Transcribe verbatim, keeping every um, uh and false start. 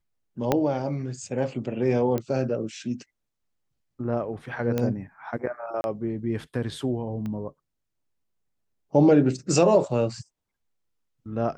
ما هو يا عم السلاحف البرية هو الفهد أو الشيتا. لا، وفي حاجة آه. تانية، حاجة بي- بيفترسوها هم بقى. هما اللي بيفت... زرافة يا اسطى. لا